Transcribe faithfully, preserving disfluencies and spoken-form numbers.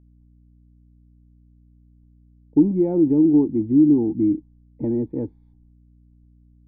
Ƙungiyar Jangoɓe Julowɓe M S S